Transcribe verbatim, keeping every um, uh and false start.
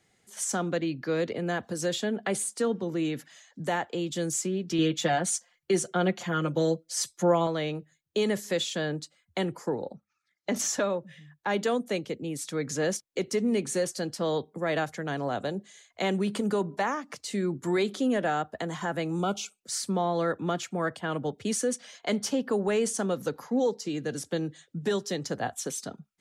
somebody good in that position, I still believe that agency, D H S, is unaccountable, sprawling, inefficient, and cruel. And so I don't think it needs to exist. It didn't exist until right after nine eleven. And we can go back to breaking it up and having much smaller, much more accountable pieces and take away some of the cruelty that has been built into that system.